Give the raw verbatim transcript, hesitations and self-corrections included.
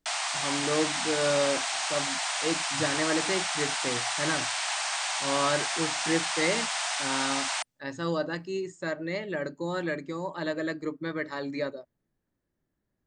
हम लोग सब एक जाने वाले थे एक ट्रिप पे, है ना? और उस ट्रिप पे अ, ऐसा हुआ था कि सर ने लड़कों और लड़कियों को अलग-अलग ग्रुप में बैठा दिया था।